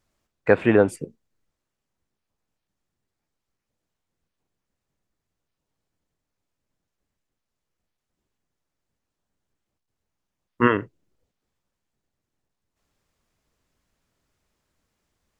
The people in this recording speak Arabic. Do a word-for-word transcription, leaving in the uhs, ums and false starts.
كفريلانسر. امم.